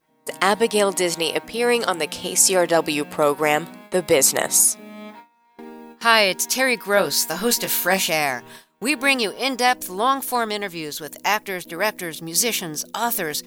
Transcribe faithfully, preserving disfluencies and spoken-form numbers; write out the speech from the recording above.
Abigail Disney appearing on the K C R W program, The Business. Hi, it's Terry Gross, the host of Fresh Air. We bring you in-depth, long-form interviews with actors, directors, musicians, authors,